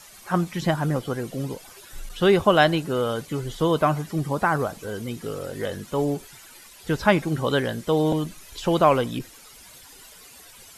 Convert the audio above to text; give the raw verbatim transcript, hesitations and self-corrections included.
他们之前还没有做这个工作，所以后来那个就是所有当时众筹大软的那个人都就参与众筹的人都收到了一